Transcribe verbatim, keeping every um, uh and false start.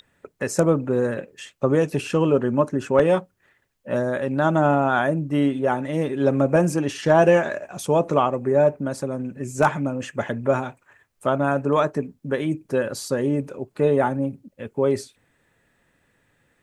السبب آه، طبيعة الشغل الريموتلي شوية. آه، ان انا عندي يعني ايه لما بنزل الشارع اصوات العربيات مثلا الزحمة مش بحبها. فانا دلوقتي بقيت الصعيد اوكي يعني كويس.